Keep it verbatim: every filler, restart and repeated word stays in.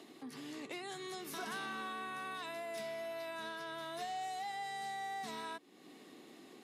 in the valley.